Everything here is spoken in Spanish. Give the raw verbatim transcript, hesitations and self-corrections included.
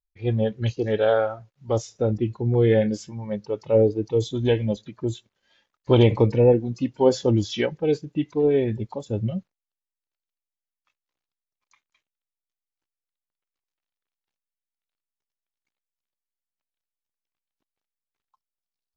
Gener- me genera bastante incomodidad en este momento a través de todos sus diagnósticos. Podría encontrar algún tipo de solución para este tipo de, de cosas, ¿no?